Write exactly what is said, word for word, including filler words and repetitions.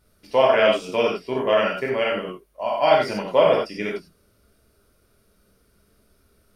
virtuaalreaalsuse toodete turg areneb firma aeglasemalt kui arvati, kirjutas